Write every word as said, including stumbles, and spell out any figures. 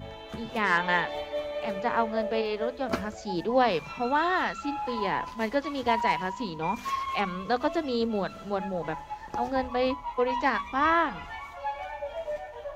อีกอย่างอ่ะแอมจะเอาเงินไปลดหย่อนภาษีด้วยเพราะว่าสิ้นปีอ่ะมันก็จะมีการจ่ายภาษีเนาะแอมแล้วก็จะมีหมวดหมวดหมู่แบบเอาเงินไปบริจาคบ้าง